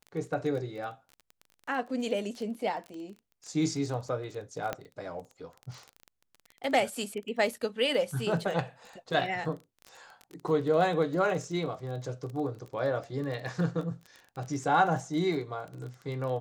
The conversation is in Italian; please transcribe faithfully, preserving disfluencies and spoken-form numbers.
questa teoria. Ah, quindi li hai licenziati? Sì, sì, sono stati licenziati, beh, ovvio. Eh beh, sì, se ti fai scoprire, sì. Cioè, cioè eh. coglione, coglione, sì, ma fino a un certo punto. Poi alla fine la tisana, sì, ma fino